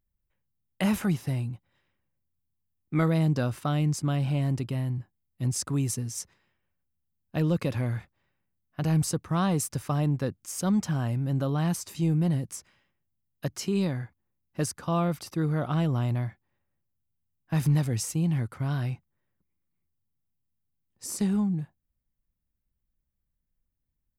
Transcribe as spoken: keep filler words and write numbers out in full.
Everything. Miranda finds my hand again and squeezes. I look at her, and I'm surprised to find that sometime in the last few minutes, a tear has carved through her eyeliner. I've never seen her cry. Soon.